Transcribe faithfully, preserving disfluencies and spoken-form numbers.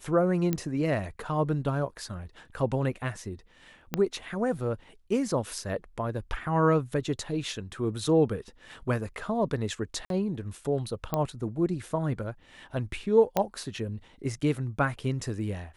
throwing into the air carbon dioxide, carbonic acid, which, however, is offset by the power of vegetation to absorb it, where the carbon is retained and forms a part of the woody fibre, and pure oxygen is given back into the air.